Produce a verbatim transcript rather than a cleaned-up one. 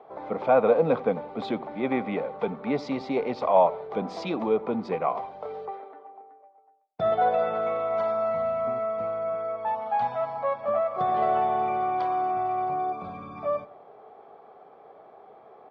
Vir verdere inligting besoek w w w punt b c c s a punt co punt z a.